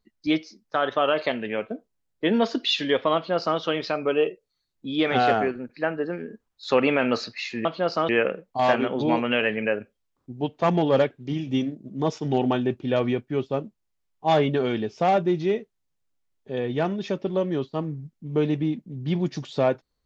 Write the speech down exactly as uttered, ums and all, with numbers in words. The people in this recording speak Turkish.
diyet tarifi ararken de gördüm. Dedim nasıl pişiriliyor falan filan, sana sorayım, sen böyle iyi yemek Ha. yapıyordun filan dedim. Sorayım ben nasıl pişiriliyor falan filan, sana soruyor. Senden Abi bu uzmanlığını öğreneyim dedim. bu tam olarak bildiğin nasıl normalde pilav yapıyorsan aynı öyle. Sadece e, yanlış hatırlamıyorsam böyle bir bir buçuk saat